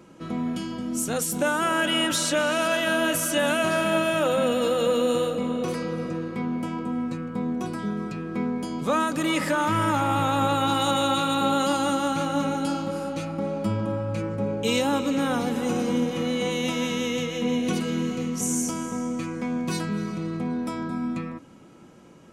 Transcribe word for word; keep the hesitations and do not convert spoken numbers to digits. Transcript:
Состарившаяся, во грехах и обновились.